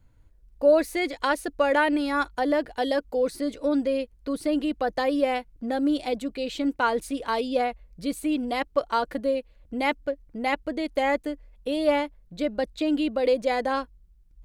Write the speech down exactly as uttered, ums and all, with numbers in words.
courses अस पढ़ा ने आं अलग अलग कोर्सेज होंदे तुसेंगी पता ई ऐ नमीं ऐजूकेशन पालसी आई ऐ जिस्सी नैप्प आखदे नैप्प नैप्प दे तैह्त एह् ऐ जे बच्चें गी बड़े जैदा